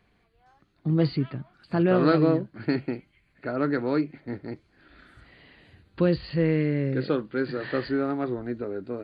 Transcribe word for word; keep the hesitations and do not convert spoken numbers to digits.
Un besito. Hasta luego. Hasta luego. Claro que voy. Pues... Eh... Qué sorpresa. Esta ha sido la más bonita de todas.